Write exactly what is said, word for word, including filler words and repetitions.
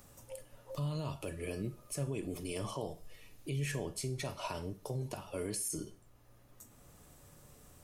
阿剌本人在位五年后因受金帐汗攻打而死。